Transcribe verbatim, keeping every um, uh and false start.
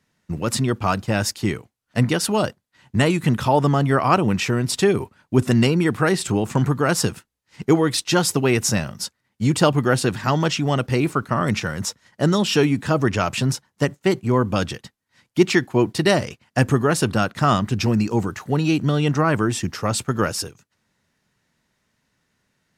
what's in your podcast queue. And guess what? Now you can call them on your auto insurance too with the Name Your Price tool from Progressive. It works just the way it sounds. You tell Progressive how much you want to pay for car insurance, and they'll show you coverage options that fit your budget. Get your quote today at Progressive dot com to join the over twenty-eight million drivers who trust Progressive.